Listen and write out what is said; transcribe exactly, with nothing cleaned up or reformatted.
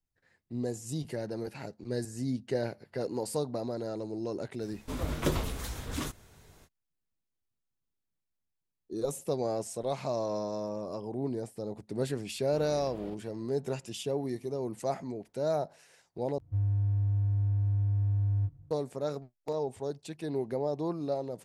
مزيكا ده مدحت، مزيكا كانت ناقصاك بأمانة، يعلم الله الأكلة دي. يا اسطى ما الصراحة أغروني يا اسطى، أنا كنت ماشي في الشارع وشميت ريحة الشوي كده والفحم وبتاع، وأنا طالع الفراخ بقى وفرايد تشيكن والجماعة دول، لا أنا